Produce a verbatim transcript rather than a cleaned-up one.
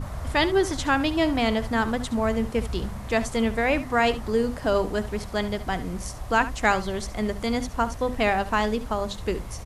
The friend was a charming young man of not much more than fifty, dressed in a very bright blue coat with resplendent buttons, black trousers, and the thinnest possible pair of highly polished boots.